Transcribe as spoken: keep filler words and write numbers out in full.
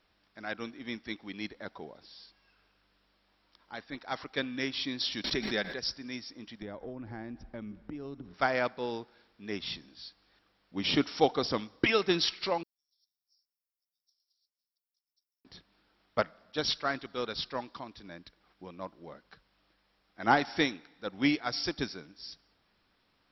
And I don't even think we need ECOWAS. I think African nations should take their destinies into their own hands and build viable nations. We should focus on building strong, but just trying to build a strong continent will not work. And I think that we as citizens